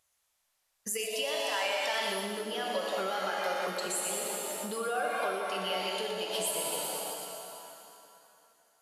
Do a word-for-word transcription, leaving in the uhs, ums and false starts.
যেতিয়া তাই এটা লুংলুঙীয়া পথৰুৱা বাটত উঠিছিল, দূৰৰ সৰু তিনিআলিটোত দেখিছিল